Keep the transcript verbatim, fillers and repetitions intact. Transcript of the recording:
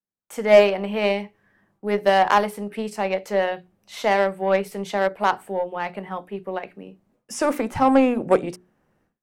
today and here with uh, Alice and Pete, I get to share a voice and share a platform where I can help people like me. Sophie, tell me what you